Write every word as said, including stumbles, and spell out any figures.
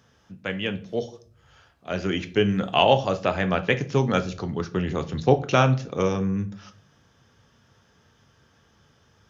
Bei mir ein Bruch. Also ich bin auch aus der Heimat weggezogen, also ich komme ursprünglich aus dem Vogtland. Ähm,